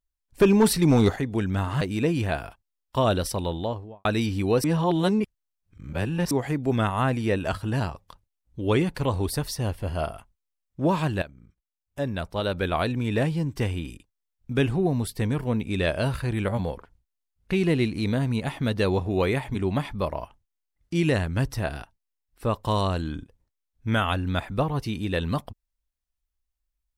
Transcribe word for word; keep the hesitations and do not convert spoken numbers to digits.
فالمسلم يحب الماء إليها. قال صلى الله عليه وسلم: بل يحب معالي الأخلاق ويكره سفسافها. واعلم أن طلب العلم لا ينتهي، بل هو مستمر إلى آخر العمر. قيل للإمام أحمد وهو يحمل محبرة: إلى متى؟ فقال: مع المحبرة إلى المقبرة.